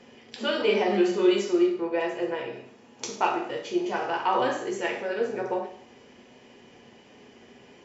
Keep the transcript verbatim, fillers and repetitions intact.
so they have to slowly slowly progress and like keep up with the change ah but ours is like for example Singapore